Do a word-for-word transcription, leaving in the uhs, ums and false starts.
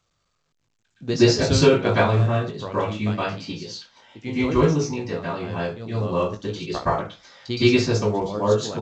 This episode of Value Hive is brought to you by Tegus. If you enjoy listening to Value Hive, you'll love the Tegus product. Tegus has the world's largest